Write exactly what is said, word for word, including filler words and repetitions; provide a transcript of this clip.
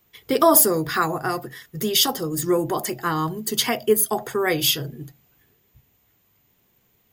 They also power up the shuttle's robotic arm to check its operation.